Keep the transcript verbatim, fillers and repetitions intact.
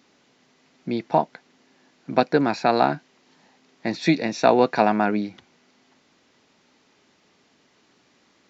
Mee Pok Butter Masala and Sweet and Sour Calamari